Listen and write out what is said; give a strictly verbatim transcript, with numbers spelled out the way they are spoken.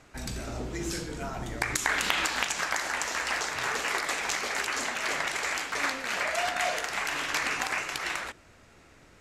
And uh, Lisa Donadio.